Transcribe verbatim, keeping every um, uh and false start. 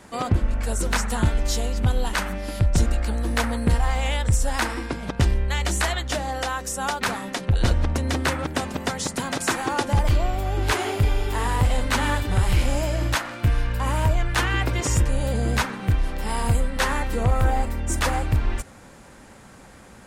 Because it was time to change my life, to become the woman that I am inside. ninety-seven dreadlocks all gone. I looked in the mirror for the first time and saw that hey, I am not my head, I am not your skin, I am not your expectation.